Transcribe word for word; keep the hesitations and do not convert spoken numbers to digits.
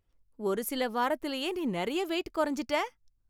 ஒரு சில வாரத்திலேயே நீ நிறைய வெயிட் குறைஞ்சுட்ட!